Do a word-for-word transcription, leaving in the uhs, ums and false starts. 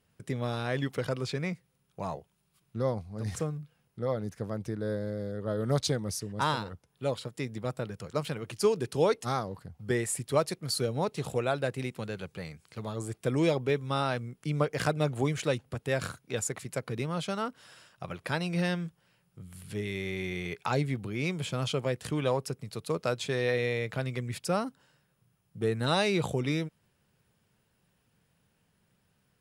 עם האליופ אחד לשני? וואו. לא. תומצון? לא, אני התכוונתי לרעיונות שהם עשו, מה זאת אומרת? לא, חשבתי, דיברת על דטרויט. לא משנה, בקיצור, דטרויט, בסיטואציות מסוימות, יכולה לדעתי להתמודד לפליין. כלומר, זה תלוי הרבה מה, אם אחד מהגבוהים שלה יתפתח, יעשה קפיצה קדימה השנה, אבל קנינגהם ואייבי בריאים, בשנה שעברה התחילו להראות קצת ניצוצות, עד שקנינגהם נפצע, בעיניי יכולים